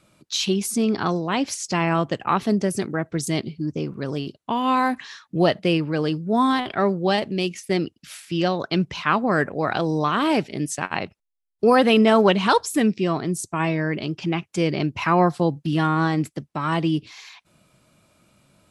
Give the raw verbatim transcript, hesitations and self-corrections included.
chasing a lifestyle that often doesn't represent who they really are, what they really want, or what makes them feel empowered or alive inside. Or they know what helps them feel inspired and connected and powerful beyond the body